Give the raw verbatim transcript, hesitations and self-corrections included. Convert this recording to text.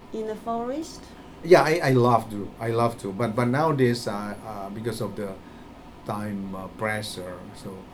in the forest? Yeah, I, I love to. I love to. But but nowadays, uh, uh, because of the time uh, pressure, so